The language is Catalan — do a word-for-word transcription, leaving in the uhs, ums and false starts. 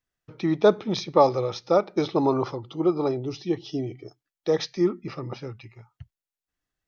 L'activitat principal de l'estat és la manufactura de la indústria química, tèxtil i farmacèutica.